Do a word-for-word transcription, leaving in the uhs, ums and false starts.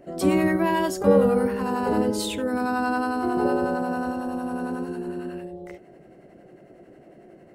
Dear Asgore has struck.